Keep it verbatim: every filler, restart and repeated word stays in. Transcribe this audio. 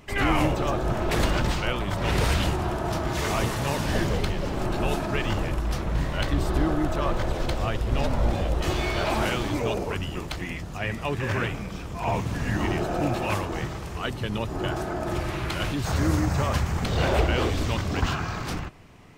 Still done. That spell is not ready. I cannot move it yet. Not ready yet. That is still retarded. I cannot move it yet. That spell is not ready yet. I am out of range. It is too far away. I cannot cast it. That is still retarded. That spell is not ready.